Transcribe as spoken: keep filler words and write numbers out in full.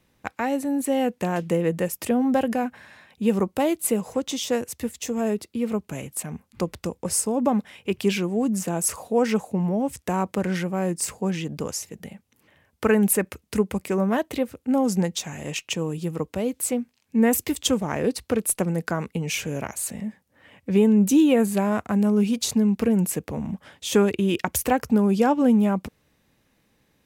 Айзензея та Девіда Стрьомберга європейці охочіше співчувають європейцям, тобто особам, які живуть за схожих умов та переживають схожі досвіди. Принцип трупокілометрів не означає, що європейці не співчувають представникам іншої раси. Він діє за аналогічним принципом, що і абстрактне уявлення